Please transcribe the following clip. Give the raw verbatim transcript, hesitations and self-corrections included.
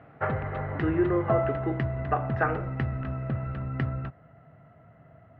Do you know how to cook bak chang?